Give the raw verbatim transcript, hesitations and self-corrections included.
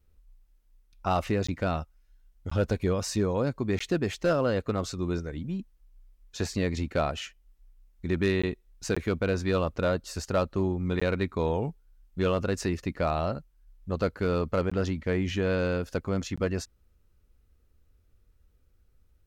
A Afia říká, no ale tak jo, asi jo, jako běžte, běžte, ale jako nám se to vůbec nelíbí. Přesně jak říkáš. Kdyby Sergio Pérez vyjel na trať se ztrátou miliardy kol, vyjel na trať safety car, no tak pravidla říkají, že v takovém případě